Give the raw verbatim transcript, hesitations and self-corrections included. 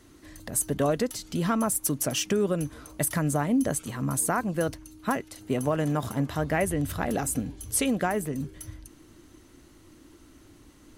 Das bedeutet, die Hamas zu zerstören. Es kann sein, dass die Hamas sagen wird, halt, wir wollen noch ein paar Geiseln freilassen. Zehn Geiseln.